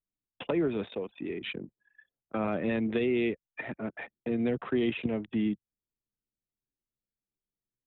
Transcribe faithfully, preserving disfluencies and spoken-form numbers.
Players Association, uh, and they, uh, in their creation of the